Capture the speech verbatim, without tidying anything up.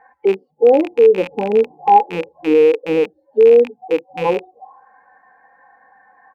It spread through the planet's atmosphere and obscured its most